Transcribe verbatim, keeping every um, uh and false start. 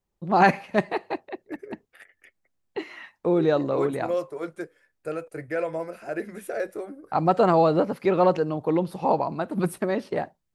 معاك. قول يلا قول قلت يا عم. مراته، قلت ثلاث رجاله معاهم الحريم بتاعتهم. عامة هو ده تفكير غلط لانهم كلهم صحاب عامة، بس ماشي يعني.